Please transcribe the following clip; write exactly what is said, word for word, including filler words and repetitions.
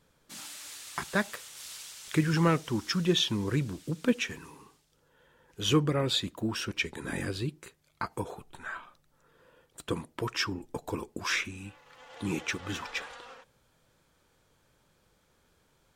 A tak, keď už mal tú čudesnú rybu upečenú, zobral si kúsoček na jazyk a ochutnal. V tom počul okolo uší niečo bzučať.